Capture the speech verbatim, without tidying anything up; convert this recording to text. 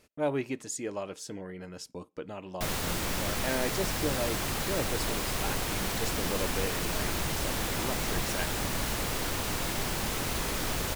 well, we get to see a lot of Simorine in this book, but not a lot of her. And I just feel like I feel like this one is lacking just a little bit in like something. I'm not sure exactly.